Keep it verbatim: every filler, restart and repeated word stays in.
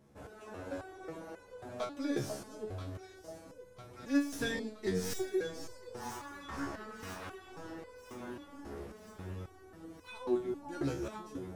Please, this thing is serious. How would you do like that?